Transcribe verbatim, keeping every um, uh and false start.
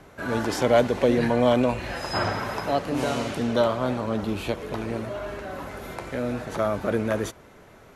Medyo sarado pa yung mga ano, mga tindahan, mga tindahan, mga G-Shock. Yun, kasama pa rin natin.